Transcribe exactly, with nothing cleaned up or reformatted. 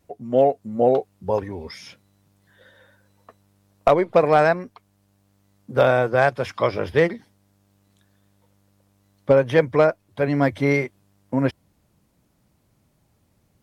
molt, molt valiós. Avui parlarem d'altres coses d'ell. Per exemple, tenim aquí una